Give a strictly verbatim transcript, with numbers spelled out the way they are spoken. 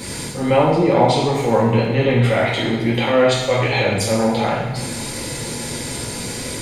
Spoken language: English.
Ramelty also performed at Knitting Factory with guitarist Buckethead several times.